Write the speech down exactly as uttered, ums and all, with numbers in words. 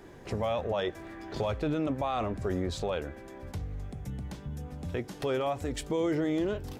ultraviolet light collected in the bottom for use later. Take the plate off the exposure unit.